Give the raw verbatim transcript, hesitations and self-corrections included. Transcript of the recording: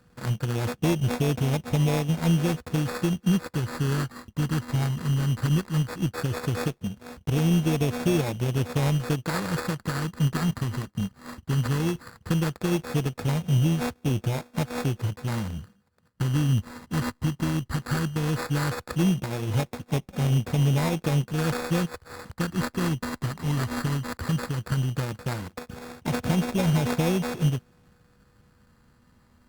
Onkel Jasper bestellte heute Morgen an sechzig Stunden nicht so schwer, die Reform in den Vermittlungsprozess zu schicken. Bringen wir das her, der Reform so geil aus der Zeit in Gang zu setzen. Denn so kann das Geld für die Krankenhilfsbücher absichert bleiben. Berlin, S P D-Parteiboss Lars Klingbeil hat auf einem Kommunalgang fest, das ist Geld, dass Olaf Scholz Kanzlerkandidat war. Als Kanzler Herr Scholz in der